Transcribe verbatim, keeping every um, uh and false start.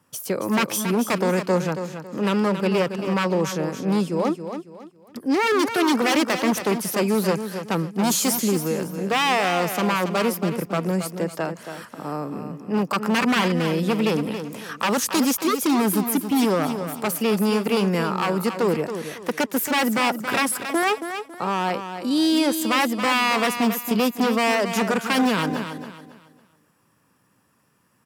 Максим, который тоже на много лет моложе нее. Но никто не говорит о том, что эти союзы там несчастливые. Да, сама Алла Борисовна преподносит это э, ну, как нормальное явление. А вот что действительно зацепило в последнее время аудиторию, так это свадьба Краско э, и свадьба восьмидесятилетнего Джигарханяна.